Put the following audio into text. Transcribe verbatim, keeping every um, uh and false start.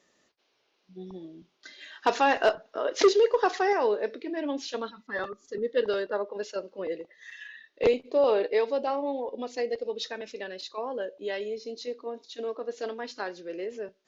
Uhum. Rafael, ah, ah, cismei com o Rafael, é porque meu irmão se chama Rafael, você me perdoa, eu estava conversando com ele. Heitor, eu vou dar um- uma saída que eu vou buscar minha filha na escola e aí a gente continua conversando mais tarde, beleza?